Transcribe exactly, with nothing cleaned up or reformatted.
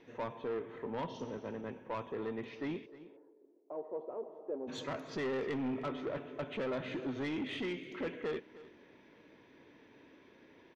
Poate frumos, un eveniment poate liniștit. Au fost alți demonstrații în același zi și cred că